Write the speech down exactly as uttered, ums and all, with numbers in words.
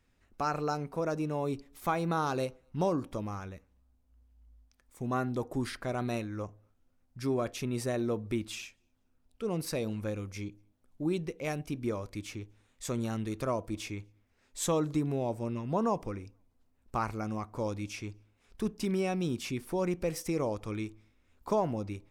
Parla ancora di noi, fai male, molto male. Fumando kush caramello, giù a Cinisello Beach. Tu non sei un vero G. Weed e antibiotici, sognando i tropici. Soldi muovono, monopoli. Parlano a codici. Tutti i miei amici fuori per sti rotoli. Comodi,